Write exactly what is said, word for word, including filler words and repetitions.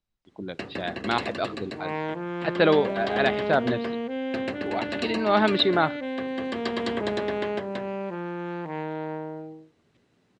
بكل المشاعر، ما أحب أخذل حد، حتى لو على حساب نفسي. وأعتقد إنه أهم شيء ما